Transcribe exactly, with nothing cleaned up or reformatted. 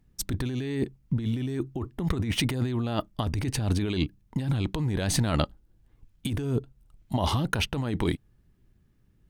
ഹോസ്പിറ്റലിലെ ബില്ലിലെ ഒട്ടും പ്രതീക്ഷിക്കാതെയുള്ള അധിക ചാർജുകളിൽ ഞാൻ അൽപ്പം നിരാശനാണ്. ഇത് മഹാകഷ്ടമായിപ്പോയി.